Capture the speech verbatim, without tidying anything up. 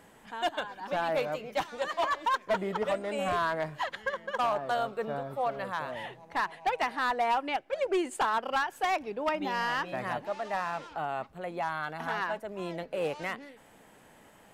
ไม่มีใครจริงจังก็ดีที่เขาเน้นฮาไงต่อเติมกันทุกคนนะคะค่ะนอกจากฮาแล้วเนี่ยก็ยังมีสาระแทรกอยู่ด้วยนะมีค่ะก็บรรดาภรรยานะคะก็จะมีนางเอกเนี่ย